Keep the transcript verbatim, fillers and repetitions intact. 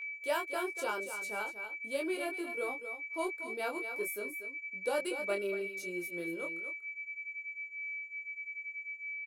کیٛاہ کانٛہہ چانس چھا ییٚمہِ رٮ۪تہٕ برٛونٛہہ ہوٚکھ مٮ۪وٕکۍ قٕسم، دۄدٕکؠ بَنیمٕتۍ چیٖز مِلنُک؟